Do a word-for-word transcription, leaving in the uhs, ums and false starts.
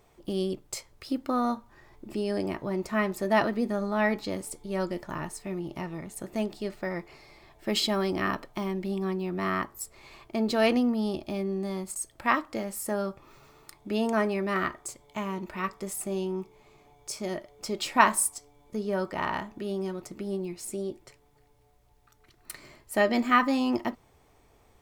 eight people viewing at one time. So that would be the largest yoga class for me ever. So thank you for, for showing up and being on your mats and joining me in this practice. So being on your mat and practicing to to trust the yoga, being able to be in your seat. So I've been having a